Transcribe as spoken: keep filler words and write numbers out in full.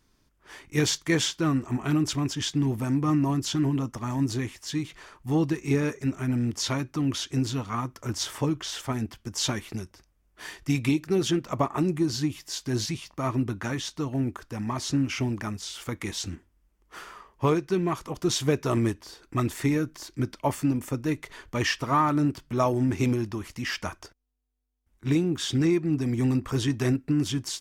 Erst gestern, am einundzwanzigsten November neunzehnhundertdreiundsechzig, wurde er in einem Zeitungsinserat als Volksfeind bezeichnet. Die Gegner sind aber angesichts der sichtbaren Begeisterung der Massen schon ganz vergessen. Heute macht auch das Wetter mit. Man fährt mit offenem Verdeck bei strahlend blauem Himmel durch die Stadt. Links neben dem jungen Präsidenten sitzt